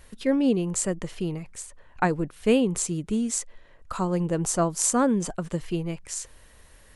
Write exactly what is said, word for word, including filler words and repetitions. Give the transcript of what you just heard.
"Your meaning," said the Phoenix. "I would fain see these, calling themselves sons of the Phoenix."